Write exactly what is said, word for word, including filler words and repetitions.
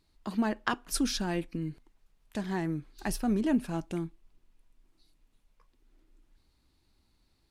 auch mal abzuschalten daheim als Familienvater.